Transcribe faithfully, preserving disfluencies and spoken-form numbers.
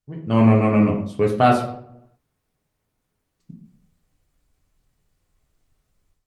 No, no, no, no, no, su espacio.